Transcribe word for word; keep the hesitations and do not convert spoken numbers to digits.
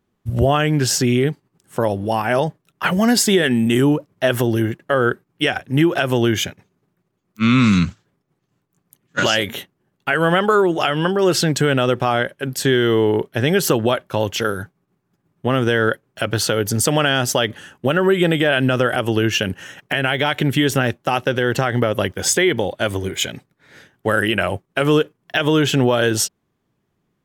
wanting to see for a while. I want to see a new evolution or yeah, new evolution. Mm. Like I remember, I remember listening to another pod to, I think it's the What Culture, one of their episodes. And someone asked like, when are we going to get another evolution? And I got confused and I thought that they were talking about like the stable evolution where, you know, evol- evolution was